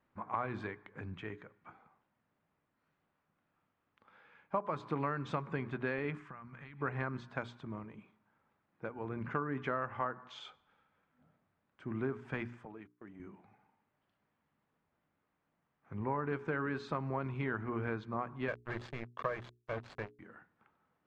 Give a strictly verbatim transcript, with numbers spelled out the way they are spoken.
Isaac and Jacob. Help us to learn something today from Abraham's testimony that will encourage our hearts to live faithfully for you. And Lord, if there is someone here who has not yet received Christ as Savior,